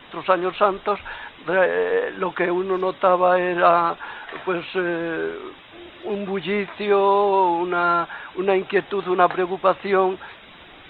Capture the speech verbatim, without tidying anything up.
Los años santos, eh, lo que uno notaba era pues eh, un bullicio, una, una inquietud, una preocupación